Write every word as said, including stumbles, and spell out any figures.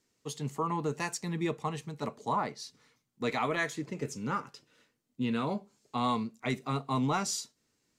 Inferno that that's going to be a punishment that applies. Like, I would actually think it's not, you know, um, I uh, unless